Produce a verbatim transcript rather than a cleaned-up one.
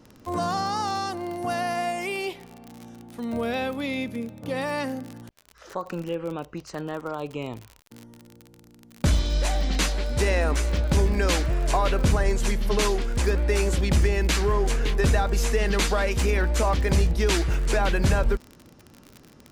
Long way from where we began. Fucking deliver my pizza never again. Damn, who knew? All the planes we flew, good things we've been through, that I'll be standing right here talking to you about another